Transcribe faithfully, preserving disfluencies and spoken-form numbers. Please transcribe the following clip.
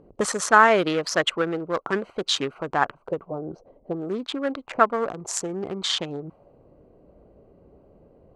The society of such women will unfit you for that of good ones, and lead you into trouble and sin and shame.